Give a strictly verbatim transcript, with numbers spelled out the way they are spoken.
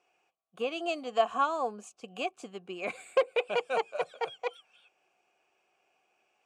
getting into the homes to get to the beer.